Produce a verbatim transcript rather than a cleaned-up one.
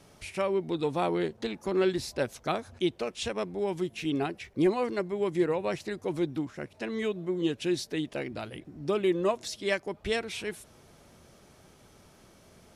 Pszczoły budowały tylko na listewkach i to trzeba było wycinać. Nie można było wirować, tylko wyduszać. Ten miód był nieczysty i tak dalej. Dolinowski jako pierwszy